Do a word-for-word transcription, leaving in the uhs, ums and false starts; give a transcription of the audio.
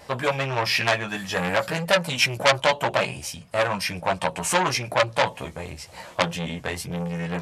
più o meno uno scenario del genere, rappresentanti di cinquantotto paesi, erano cinquantotto, solo cinquantotto i paesi, oggi i paesi membri delle